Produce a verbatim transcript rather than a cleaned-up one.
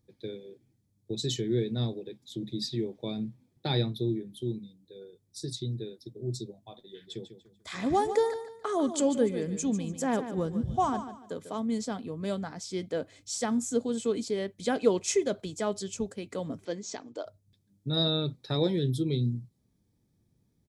的博士学位，那我的主题是有关大洋洲原住民的刺青的这个物质文化的研究。台湾跟澳洲的原住民在文化的方面上有没有哪些的相似，或者说一些比较有趣的比较之处可以跟我们分享的？那台湾原住民